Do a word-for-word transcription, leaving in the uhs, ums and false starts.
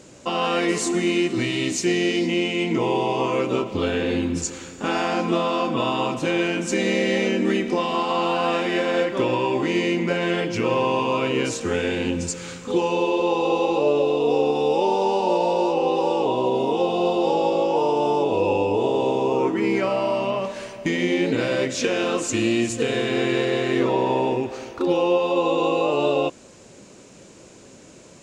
I sweetly singing o'er the plains and the mountains in reply, echoing their joyous strains. Gloria in excelsis Deo. Gloria.